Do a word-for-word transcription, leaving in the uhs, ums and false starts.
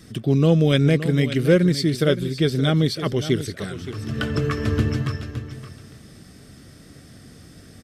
του νόμου ενέκρινε η κυβέρνηση, οι στρατιωτικές δυνάμεις αποσύρθηκαν.